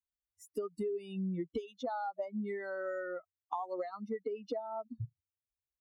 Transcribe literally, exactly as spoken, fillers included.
still doing your day job and your all around your day job?